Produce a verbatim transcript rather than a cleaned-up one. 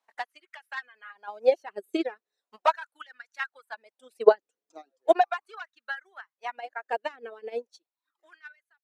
akasirika sana na anaonyesha hasira mpaka kule Machakos ametusi watu. Umepatiwa kibarua ya maeka kadhaa na wananchi. Unaweza